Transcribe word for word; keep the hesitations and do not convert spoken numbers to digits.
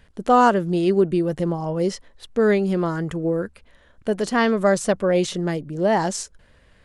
The thought of me would be with him always, spurring him on to work, that the time of our separation might be less.